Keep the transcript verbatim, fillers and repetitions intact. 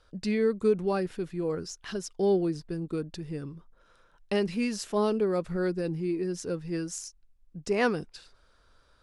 dear good wife of yours has always been good to him, and he's fonder of her than he is of his. Damn it.